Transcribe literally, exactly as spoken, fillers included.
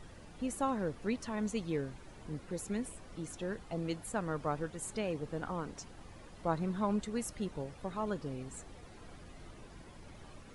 He saw her three times a year, when Christmas, Easter, and midsummer brought her to stay with an aunt, brought him home to his people for holidays.